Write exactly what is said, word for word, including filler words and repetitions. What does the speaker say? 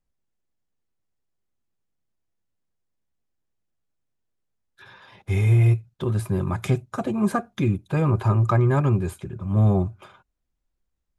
えーっとですね、まあ、結果的にさっき言ったような単価になるんですけれども、